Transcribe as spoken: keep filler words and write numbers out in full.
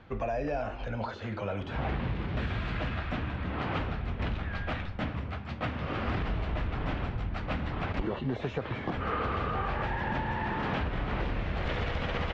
Pero para ella tenemos que seguir con la lucha. Il doit s'échapper.